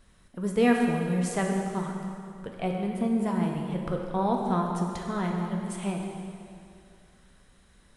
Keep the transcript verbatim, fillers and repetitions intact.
It was therefore near seven o'clock, but Edmund's anxiety had put all thoughts of time out of his head.